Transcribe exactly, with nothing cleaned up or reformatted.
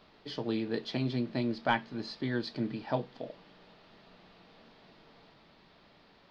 that changing things back to the spheres can be helpful.